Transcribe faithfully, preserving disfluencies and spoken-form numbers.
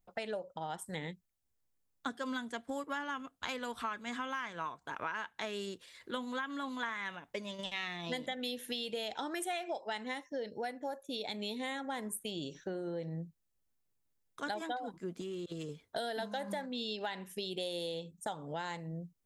ไปโลคอสนะเออกำลังจะพูดว่าเราไอโลคอร์สไม่เท่าไหร่หรอกแต่ว่าไอโรงล่ำโรงแรมอ่ะเป็นยังไงมันจะมีฟรีเดย์อ๋อไม่ใช่หกวันห้าคืนอ้วนโทษทีอันนี้ห้าวันสี่คืนก็ยังถูกอยู่ดีเออแล้วก็จะมีวันฟรีเดย์สองวัน